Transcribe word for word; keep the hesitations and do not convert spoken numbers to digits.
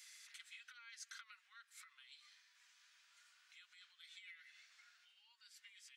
If you guys come and work for me, you'll be able to hear all this music